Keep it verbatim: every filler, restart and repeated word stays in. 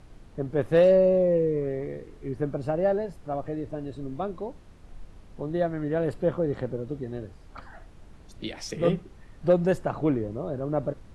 Empecé, hice empresariales, trabajé diez años en un banco. Un día me miré al espejo y dije, pero ¿tú quién eres? Hostia, ¿sí? ¿Dónde, ¿Dónde está Julio? ¿No? Era una persona